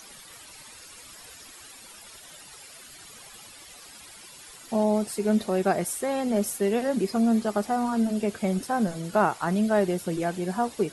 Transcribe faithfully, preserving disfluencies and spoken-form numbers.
어, 지금 저희가 에스엔에스를 미성년자가 사용하는 게 괜찮은가, 아닌가에 대해서 이야기를 하고